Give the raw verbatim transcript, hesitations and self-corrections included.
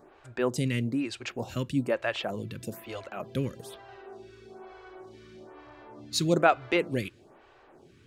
built-in N Ds, which will help you get that shallow depth of field outdoors. So what about bitrate?